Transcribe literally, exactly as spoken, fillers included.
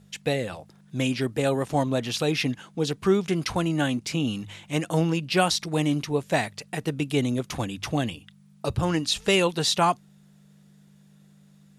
bail. Major bail reform legislation was approved in twenty nineteen and only just went into effect at the beginning of twenty twenty. Opponents failed to stop